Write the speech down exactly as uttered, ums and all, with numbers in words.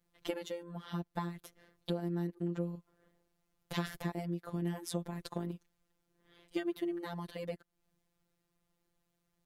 که به جای محبت دائما اون رو تختعه میکنن صحبت کنیم. یا میتونیم نمادهای بگم